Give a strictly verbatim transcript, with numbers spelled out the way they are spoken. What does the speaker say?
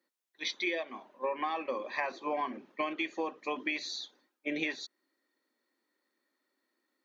Cristiano Ronaldo has won twenty-four trophies in his